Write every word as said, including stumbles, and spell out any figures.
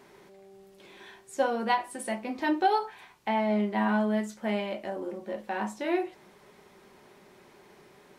So that's the second tempo, and now let's play it a little bit faster.